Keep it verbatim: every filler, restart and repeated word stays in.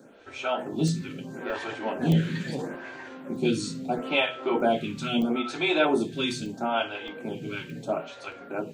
yourself or listen to it if that's what you want to hear. Because I can't go back in time. I mean, to me, that was a place in time that you can't go back and touch. It's like that.